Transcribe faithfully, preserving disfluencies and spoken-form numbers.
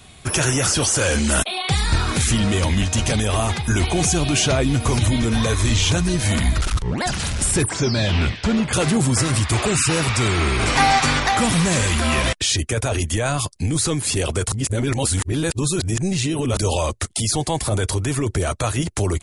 Carrière sur scène. Filmé en multicaméra, le concert de Shine comme vous ne l'avez jamais vu. Cette semaine, Tonic Radio vous invite au concert de Corneille. Chez Qatari Diar, nous sommes fiers d'être d'Europe qui sont en train d'être développés à Paris pour le